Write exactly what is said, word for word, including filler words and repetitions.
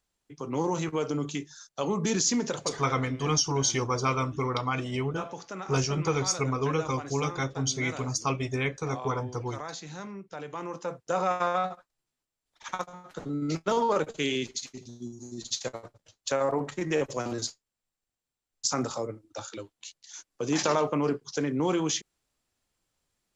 په نورو هیوادونو کې هغوی ډېرې سیمې تر خپل desplegament d'una solució basada en programari lliure, la Junta d'Extremadura calcula que ha aconseguit un estalvi directe de quaranta-vuit. راشي هم طالبان ورته دغه حق نه ورکوي چې چارو کې د افغانستان د خاورې مداخله وکړي. په دې تړاو کې نورې پوښتنې نورې وشي.